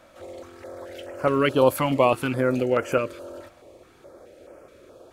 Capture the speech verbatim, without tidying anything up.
have a regular foam bath in here in the workshop.